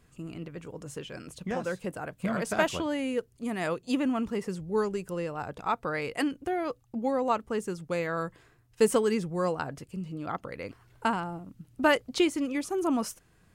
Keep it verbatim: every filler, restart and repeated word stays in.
making individual decisions to pull yes. their kids out of care, no, exactly. especially, you know, even when places were legally allowed to operate. And there were a lot of places where facilities were allowed to continue operating. Um, but, Jason, your son's almost